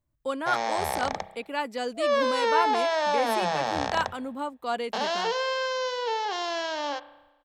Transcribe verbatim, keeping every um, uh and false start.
ओना ओ सभ एकरा जल्दी घुमयबामे बेसी कठिनता अनुभव करैत हेताह।